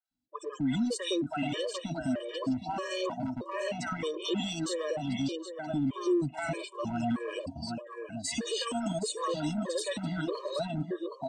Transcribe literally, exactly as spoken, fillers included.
Recent financial planners rely on monitoring agents strategies from improved cash flow patterns. Special notes for users to